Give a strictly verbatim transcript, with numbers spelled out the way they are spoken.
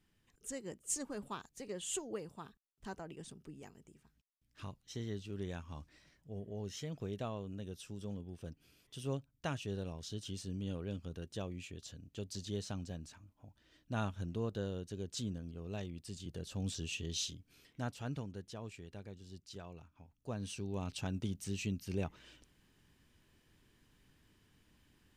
这个智慧化这个数位化它到底有什么不一样的地方？好，谢谢茱莉亚。好，我我先回到那个初中的部分，就说大学的老师其实没有任何的教育学程，就直接上战场。那很多的这个技能有赖于自己的充实学习。那传统的教学大概就是教啦，灌输啊，传递资讯资料。